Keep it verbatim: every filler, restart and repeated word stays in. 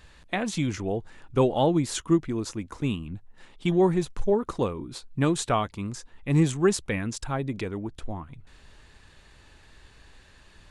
As usual, though always scrupulously clean, he wore his poor clothes, no stockings, and his wristbands tied together with twine.